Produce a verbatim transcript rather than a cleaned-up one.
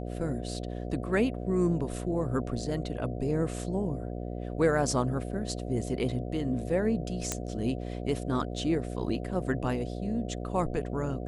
First, the great room before her presented a bare floor, whereas on her first visit it had been very decently, if not cheerfully, covered by a huge carpet rug.